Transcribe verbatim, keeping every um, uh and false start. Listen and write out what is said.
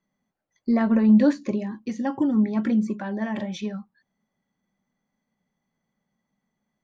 L'agroindústria és l'economia principal de la regió.